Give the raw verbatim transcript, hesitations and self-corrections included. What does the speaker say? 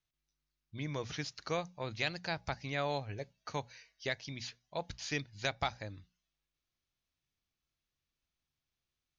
Mimo wszystko od Janka pachniało lekko jakimś obcym zapachem.